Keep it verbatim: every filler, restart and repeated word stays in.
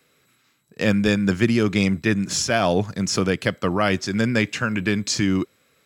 And then the video game didn't sell, and so they kept the rights. And then they turned it into